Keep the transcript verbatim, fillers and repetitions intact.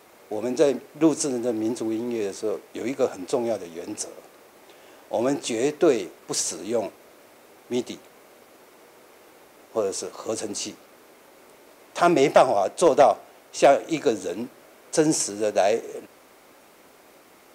我们在录制的民族音乐的时候，有一个很重要的原则，我们绝对不使用 M I D I 或者是合成器，它没办法做到像一个人真实的来